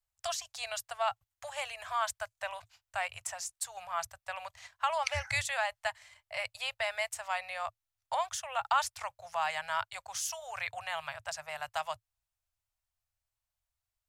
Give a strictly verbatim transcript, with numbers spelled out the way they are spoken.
tosi kiinnostava puhelinhaastattelu, tai itse asiassa Zoom-haastattelu, mutta haluan vielä kysyä, että J P Metsävainio, onko sulla astrokuvaajana joku suuri unelma, jota sä vielä tavoittelet?